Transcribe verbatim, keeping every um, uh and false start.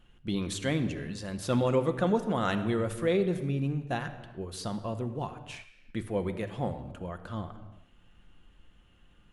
Being strangers and somewhat overcome with wine, we're afraid of meeting that or some other watch before we get home to our Khan.